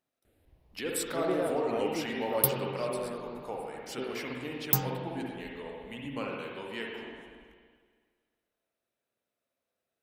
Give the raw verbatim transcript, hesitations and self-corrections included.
Dziecka nie wolno przyjmować do pracy zarobkowej przed osiągnięciem odpowiedniego minimalnego wieku.